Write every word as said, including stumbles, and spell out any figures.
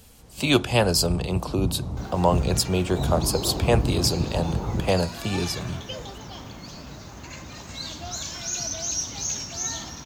Theopanism includes among its major concepts pantheism and pantheism.